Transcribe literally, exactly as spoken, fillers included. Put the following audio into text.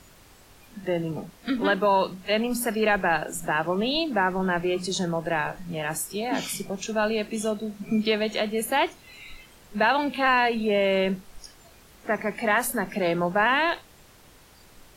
denimu. Uh-huh. Lebo denim sa vyrába z bávlny. Bávlna viete, že modrá nerastie, ak si počúvali epizódu deväť a desať. Bávlnka je taká krásna krémová,